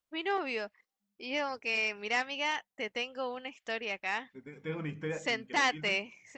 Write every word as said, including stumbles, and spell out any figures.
mi novio. Y yo como que, mira amiga, te tengo una historia acá. Te- te- Tengo una historia increíble. Sentate,